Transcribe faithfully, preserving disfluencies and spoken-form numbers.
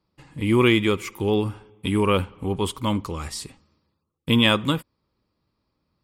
Юра идет в школу, Юра в выпускном классе. И ни одной